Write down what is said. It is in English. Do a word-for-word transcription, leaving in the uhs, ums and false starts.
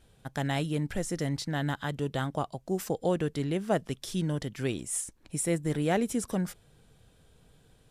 Ghanaian President Nana Addo Dankwa Akufo-Addo delivered the keynote address. He says the reality is confirmed